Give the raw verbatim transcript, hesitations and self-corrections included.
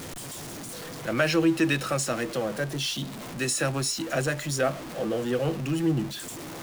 La majorité des trains s'arrêtant à Tateishi desservent aussi Asakusa en environ douze minutes.